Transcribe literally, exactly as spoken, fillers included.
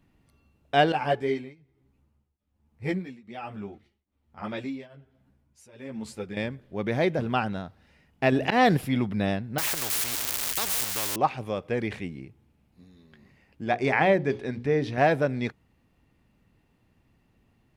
العدالة هن اللي بيعملوا عمليا سلام مستدام. وبهيدا المعنى الآن في لبنان نحن في أفضل لحظة تاريخية لإعادة إنتاج هذا النقاش